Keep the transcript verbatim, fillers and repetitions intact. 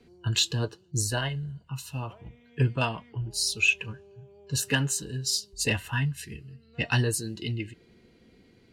anstatt seine Erfahrung über uns zu stülpen. Das Ganze ist sehr feinfühlig. Wir alle sind individuell.